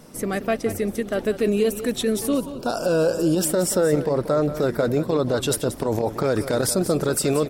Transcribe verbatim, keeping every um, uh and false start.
Se mai face simțit atât în est cât și în sud. Da, este însă important ca dincolo de aceste provocări care sunt întreținute